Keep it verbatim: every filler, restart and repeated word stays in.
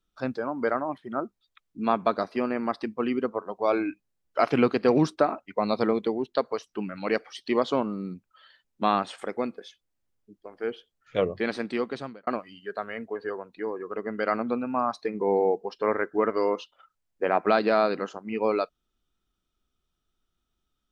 gente, ¿no? En verano, al final, más vacaciones, más tiempo libre, por lo cual haces lo que te gusta y cuando haces lo que te gusta, pues tus memorias positivas son más frecuentes. Entonces, claro, tiene sentido que sea en verano y yo también coincido contigo. Yo creo que en verano es donde más tengo pues todos los recuerdos de la playa, de los amigos, la